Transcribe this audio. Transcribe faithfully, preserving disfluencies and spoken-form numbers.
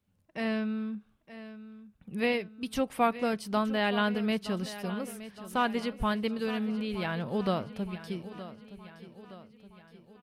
Ee, ve birçok farklı açıdan değerlendirmeye çalıştığımız, sadece pandemi döneminde değil yani, o da tabii ki